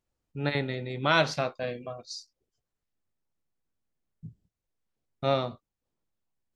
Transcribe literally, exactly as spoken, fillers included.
नहीं नहीं नहीं, मार्स आता है, मार्स। हाँ।